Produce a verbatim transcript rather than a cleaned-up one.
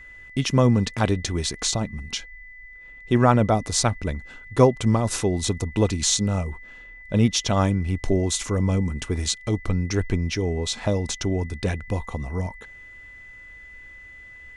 Each moment added to his excitement. He ran about the sapling, gulped mouthfuls of the bloody snow, and each time he paused for a moment with his open, dripping jaws held toward the dead buck on the rock.